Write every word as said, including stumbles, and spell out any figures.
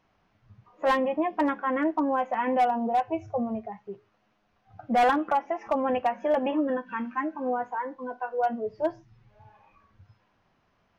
Selanjutnya, penekanan penguasaan dalam grafis komunikasi. Dalam proses komunikasi lebih menekankan penguasaan pengetahuan khusus